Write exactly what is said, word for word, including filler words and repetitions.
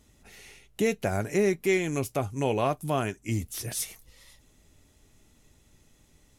Ketään ei kiinnosta, nolaat vain itsesi.